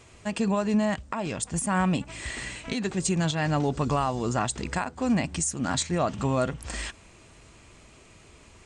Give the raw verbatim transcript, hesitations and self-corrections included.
neke godine, a još ste sami. I dok većina žena lupa glavu zašto i kako, neki su našli odgovor.